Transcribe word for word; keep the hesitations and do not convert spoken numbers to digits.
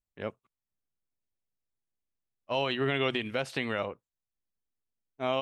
Yep. Oh, you were gonna go the investing route.